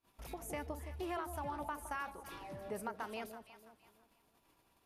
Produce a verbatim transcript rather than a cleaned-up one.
por cento em relação ao ano passado. Desmatamento